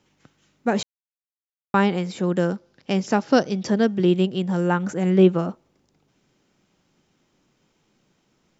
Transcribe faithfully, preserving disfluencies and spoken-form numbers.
but she was in spine and shoulder and suffered internal bleeding in her lungs and liver